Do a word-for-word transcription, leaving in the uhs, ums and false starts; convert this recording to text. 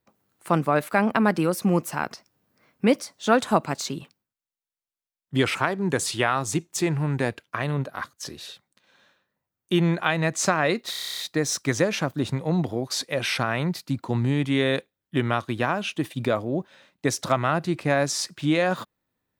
von Wolfgang Amadeus Mozart mit Zsolt Horpacsy. Wir schreiben das Jahr siebzehnhunderteinundachtzig. In einer Zeit des gesellschaftlichen Umbruchs erscheint die Komödie Le Mariage de Figaro des Dramatikers Pierre